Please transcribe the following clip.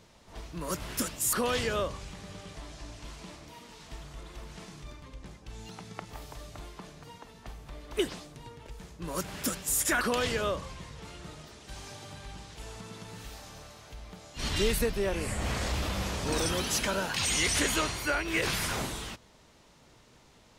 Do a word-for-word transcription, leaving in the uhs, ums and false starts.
もっと来いよ。もっと近く来いよ。見せてやる俺の力。行くぞ残月。